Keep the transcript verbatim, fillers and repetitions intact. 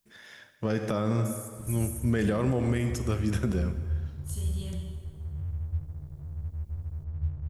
vai estar no melhor momento da vida dela. Seria.